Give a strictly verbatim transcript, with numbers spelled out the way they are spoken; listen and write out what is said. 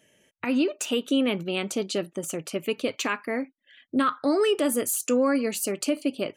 Are you taking advantage of the certificate tracker? Not only does it store your certificate